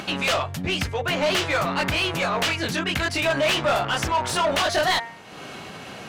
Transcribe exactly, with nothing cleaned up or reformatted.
Peaceful behavior. I gave you a reason to be good to your neighbor. I smoke so much of that